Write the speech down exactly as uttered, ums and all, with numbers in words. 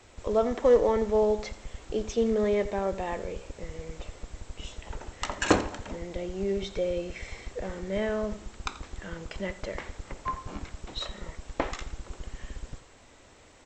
eleven point one volt, eighteen milliamp hour battery, and just, and I used a uh, male um, connector. So.